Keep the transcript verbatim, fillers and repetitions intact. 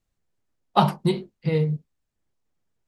あ、に、えー